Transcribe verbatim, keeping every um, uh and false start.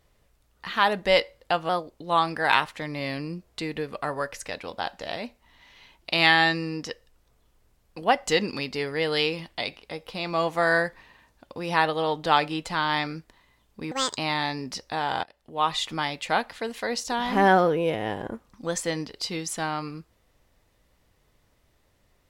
had a bit of a longer afternoon due to our work schedule that day. And what didn't we do, really? I, I came over, we had a little doggy time, we went and uh, washed my truck for the first time. Hell yeah. Listened to some